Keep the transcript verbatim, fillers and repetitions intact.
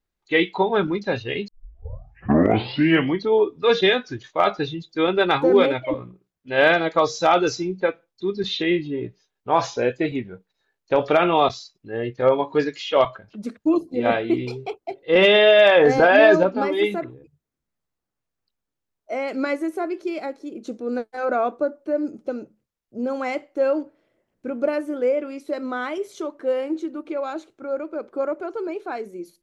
Que aí, como é muita gente, é muito nojento, de fato. A gente tu anda na rua, Também na, cal- né, na calçada, assim, tá tudo cheio de. Nossa, é terrível. Então, para nós, né? Então é uma coisa que choca. de cuspe, E né? aí. É, É, exa- é, não, mas você exatamente. sabe, é, mas você sabe que aqui, tipo, na Europa tam, tam- não é tão. Para o brasileiro, isso é mais chocante do que eu acho que para o europeu, porque o europeu também faz isso.